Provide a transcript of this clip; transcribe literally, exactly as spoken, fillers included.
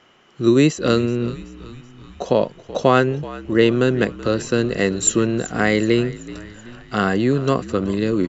Louis Ng Kok Kwang Ronald MacPherson and Soon Ai Ling Are YOU not familiar with